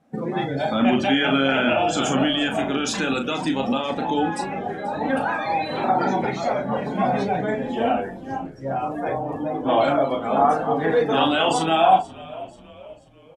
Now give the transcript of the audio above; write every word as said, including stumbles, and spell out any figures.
Hij moet weer uh, zijn familie even geruststellen dat hij wat later komt. Jan Elsenaar.